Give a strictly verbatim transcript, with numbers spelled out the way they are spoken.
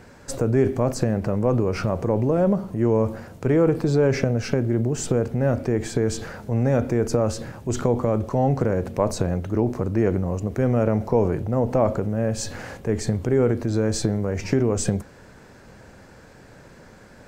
Tad ir pacientam vadošā problēma, jo prioritizēšana šeit grib uzsvērt neattieksies un neatiecās uz kaut kādu konkrētu pacientu grupu ar diagnozi. Nu, piemēram, Covid. Nav tā, ka mēs, teiksim, prioritizēsim vai šķirosim